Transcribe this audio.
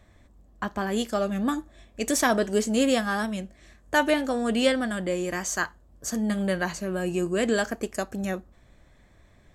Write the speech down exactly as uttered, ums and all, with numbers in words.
Apalagi kalau memang itu sahabat gue sendiri yang ngalamin. Tapi yang kemudian menodai rasa seneng dan rasa bahagia gue adalah ketika punya